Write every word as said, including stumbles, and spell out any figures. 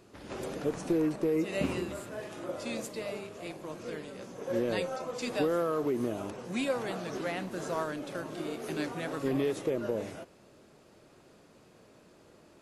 What's today's date? Today is Tuesday, April thirtieth. Yeah. Where are we now? We are in the Grand Bazaar in Turkey, and I've never been in Istanbul.